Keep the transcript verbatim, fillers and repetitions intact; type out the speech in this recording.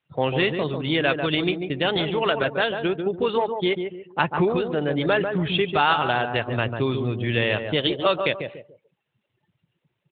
étrangers, sans oublier la polémique ces derniers jours, l'abattage de troupeaux entiers à cause d'un animal touché par la dermatose nodulaire. Thierry Hock